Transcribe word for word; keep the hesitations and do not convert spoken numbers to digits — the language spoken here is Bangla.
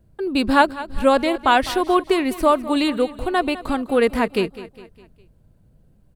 বন বিভাগ হ্রদের পার্শ্ববর্তী রিসর্টগুলির রক্ষণাবেক্ষণ করে থাকে।